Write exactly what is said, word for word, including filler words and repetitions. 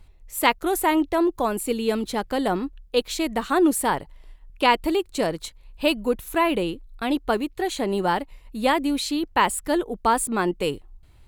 Sacrosanctum कॉन्सिलियमच्या कलम एकशे दहा नुसार कॅथलिक चर्च हे गुड फ्रायडे आणि पवित्र शनिवार या दिवशी पॅस्कल उपास मानते.